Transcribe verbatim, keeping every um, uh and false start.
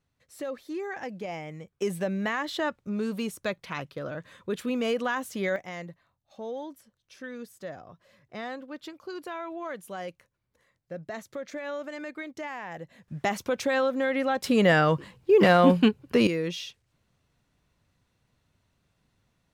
So here again is the Mashup Movie Spectacular, which we made last year and holds true still, and which includes our awards like the Best Portrayal of an Immigrant Dad, Best Portrayal of Nerdy Latino, you know, the usual.